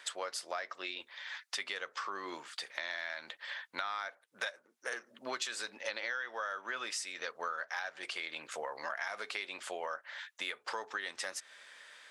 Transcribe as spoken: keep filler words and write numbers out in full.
what's likely to get approved, and not that, that which is an, an area where I really see that we're advocating for. When we're advocating for the appropriate intensity